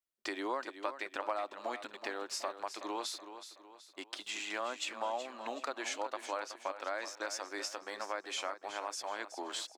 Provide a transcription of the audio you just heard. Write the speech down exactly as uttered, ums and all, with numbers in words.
interior, tem trabalhado muito no interior do estado do Mato Grosso e que de antemão nunca deixou a Alta Floresta para trás, dessa vez também não vai deixar com relação ao recurso.